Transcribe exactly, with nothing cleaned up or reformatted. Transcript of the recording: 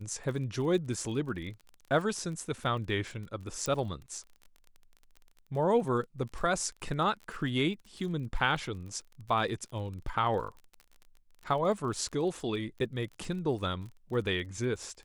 have enjoyed this liberty ever since the foundation of the settlements. Moreover, the press cannot create human passions by its own power. However skillfully it may kindle them where they exist.